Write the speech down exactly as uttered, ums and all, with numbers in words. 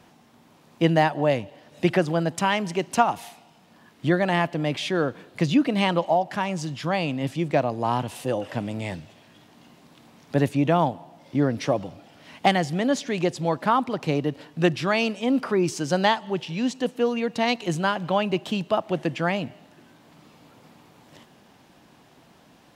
in that way. Because when the times get tough, you're going to have to make sure, because you can handle all kinds of drain if you've got a lot of fill coming in. But if you don't, you're in trouble. And as ministry gets more complicated, the drain increases, and that which used to fill your tank is not going to keep up with the drain.